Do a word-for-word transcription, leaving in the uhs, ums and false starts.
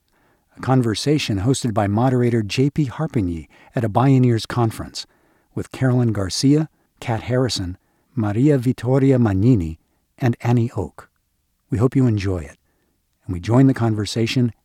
a conversation hosted by moderator J P Harpigny at a Bioneers conference, with Carolyn Garcia, Kat Harrison, Maria Vittoria Magnini, and Annie Oak. We hope you enjoy it, and we join the conversation